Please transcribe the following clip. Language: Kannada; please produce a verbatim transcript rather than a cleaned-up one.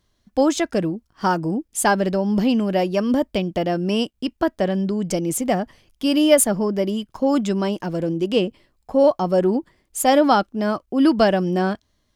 ಪೋಷಕರು ಹಾಗೂ ಸಾವಿರದ ಒಂಬೈನೂರ ಎಂಬತ್ತೆಂಟರ ಮೇ ಇಪ್ಪತ್ತರಂದು ಜನಿಸಿದ ಕಿರಿಯ ಸಹೋದರಿ ಖೋ ಜುಮೈ ಅವರೊಂದಿಗೆ ಖೋ ಅವರು ಸರವಾಕ್‌ನ ಉಲುಬರಮ್‌ನ